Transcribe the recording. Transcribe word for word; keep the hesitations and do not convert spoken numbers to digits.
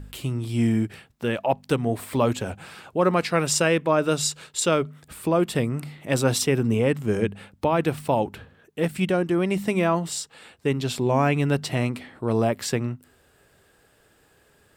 making you the optimal floater. What am I trying to say by this? So floating, as I said in the advert, by default, if you don't do anything else, then just lying in the tank, relaxing,